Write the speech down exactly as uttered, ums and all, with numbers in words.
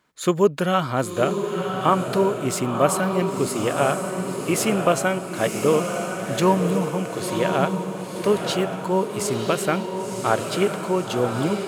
ᱥᱩᱵᱷᱚᱫᱽᱨᱟ ᱦᱟᱸᱥᱫᱟᱜ ᱟᱢ ᱛᱚ ᱤᱥᱤᱱ ᱵᱟᱥᱟᱝ ᱮᱢ ᱠᱩᱥᱤᱭᱟᱜᱼᱟ, ᱤᱥᱤᱱ ᱵᱟᱥᱟᱝ ᱠᱷᱟᱡ ᱫᱚ ᱡᱚᱢ ᱧᱩ ᱦᱚᱢ ᱠᱩᱥᱤᱭᱟᱜᱼᱟ ᱾ ᱛᱚ ᱪᱮᱫ ᱠᱚ ᱤᱥᱤᱱ ᱵᱟᱥᱟᱝ ᱟᱨ ᱪᱮᱫ ᱠᱚ ᱡᱚᱢ ᱧᱩ